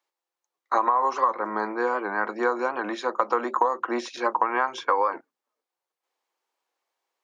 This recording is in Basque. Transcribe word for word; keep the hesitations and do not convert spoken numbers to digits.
Hamabosgarren mendearen erdialdean Eliza Katolikoa krisi sakonean zegoen.